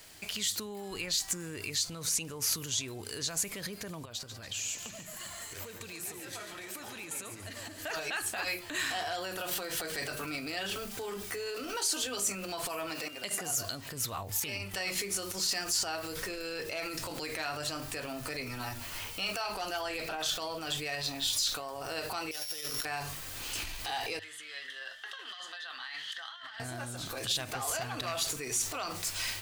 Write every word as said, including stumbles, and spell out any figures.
É que isto, este, este novo single surgiu. Já sei que a Rita não gosta de beijos. Foi por isso. Foi por isso. Foi, foi. A, a letra foi, foi feita por mim mesmo, porque. Mas surgiu assim de uma forma muito engraçada. É casual, sim. Quem tem filhos adolescentes sabe que é muito complicado a gente ter um carinho, não é? Então, quando ela ia para a escola, nas viagens de escola, quando ia sair do carro, eu dizia-lhe: então não se beija a mãe. Ah, essas coisas já e tal. Eu não gosto disso. Pronto.